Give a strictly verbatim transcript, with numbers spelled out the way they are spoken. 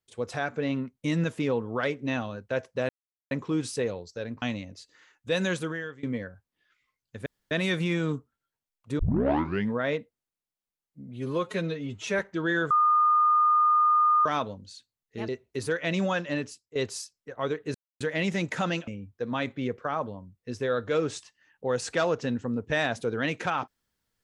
what's happening in the field right now. That, that includes sales, that includes finance. Then there's the rear view mirror. If any of you do right, you look in the, you check the rear problems. Yep. Is, is there anyone, and it's, it's, are there, is there anything coming that might be a problem? Is there a ghost or a skeleton from the past? Are there any cops